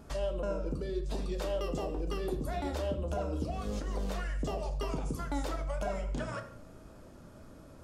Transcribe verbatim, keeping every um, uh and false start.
Animal, it made to your animal, it made to your animal. One, two, three, four, five, six, seven, eight, nine.